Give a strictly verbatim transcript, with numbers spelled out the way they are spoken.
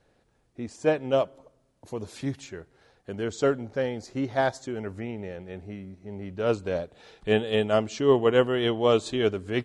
He's setting up for the future. And there's certain things he has to intervene in, and he and he does that. And and I'm sure whatever it was here, the